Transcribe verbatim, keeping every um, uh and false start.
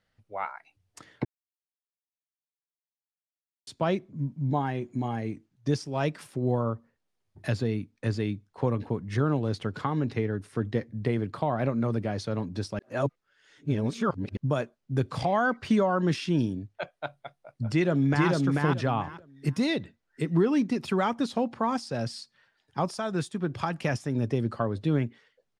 Why? Despite my my dislike for as a as a quote unquote journalist or commentator for D David Carr, I don't know the guy, so I don't dislike. You know, sure, but the Carr P R machine did a masterful did a job. It did. It really did throughout this whole process. Outside of the stupid podcast thing that David Carr was doing,